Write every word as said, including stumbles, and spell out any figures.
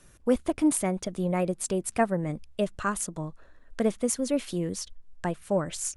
with the consent of the United States government, if possible, but if this was refused, by force.